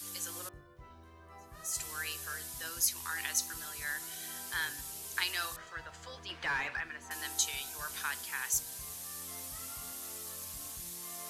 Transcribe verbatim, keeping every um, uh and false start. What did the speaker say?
is a little story for those who aren't as familiar. Um, I know for the full deep dive, I'm going to send them to your podcast